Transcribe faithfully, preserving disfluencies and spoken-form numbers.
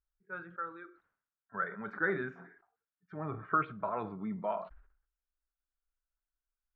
He throws you for a loop. Right, and what's great is it's one of the first bottles we bought.